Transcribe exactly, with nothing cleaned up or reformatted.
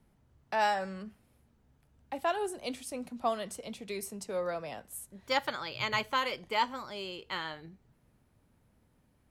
um, I thought it was an interesting component to introduce into a romance. Definitely. And I thought it definitely, um,